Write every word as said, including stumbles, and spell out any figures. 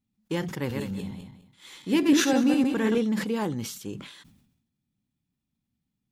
и откровения. Я пишу о мире параллельных реальностей,